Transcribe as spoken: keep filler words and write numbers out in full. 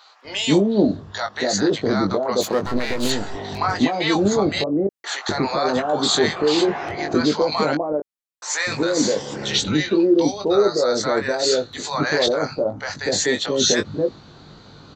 Mil cabeças de gado aproximadamente. Mais de mil famílias ficaram lá de poceiros e transformaram fazendas, destruíram todas as áreas de floresta pertencentes ao centro